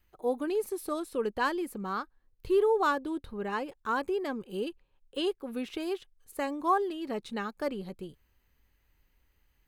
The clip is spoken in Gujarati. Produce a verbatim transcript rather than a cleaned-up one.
ઓગણીસસો સુડતાલીસમાં થિરુવાદુથુરાઈ આદીનમ્એ એક વિશેષ સેંગોલની રચના કરી હતી.